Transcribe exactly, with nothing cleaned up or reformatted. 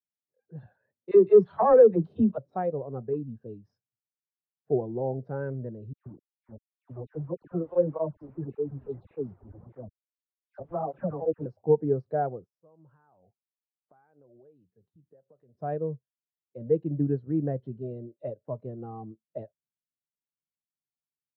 it, it's harder to keep a title on a baby face for a long time than a heel. You know, because going off to the baby face face. That's why I was trying to hoping that Scorpio Sky would somehow find a way to keep that fucking title, and they can do this rematch again at fucking um at